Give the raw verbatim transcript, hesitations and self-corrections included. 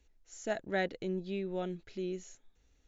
Set red in U one, please.